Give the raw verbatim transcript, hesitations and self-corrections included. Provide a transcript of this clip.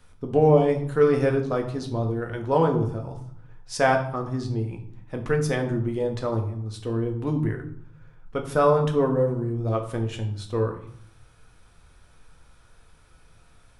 The boy, curly-headed like his mother and glowing with health, sat on his knee, and Prince Andrew began telling him the story of Bluebeard, but fell into a reverie without finishing the story.